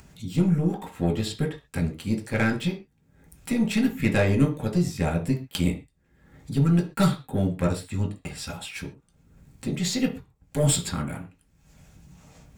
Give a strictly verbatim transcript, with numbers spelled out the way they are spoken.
یم لوک فوجس پہ تنقید کران تم چھ فدائینو کھت زیادہ کی یمن کھانا قوم پرستی ہند احساس تم صرف پونسہ ژھانڈان